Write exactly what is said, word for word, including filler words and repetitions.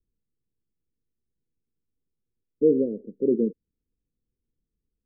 Exato, por exemplo.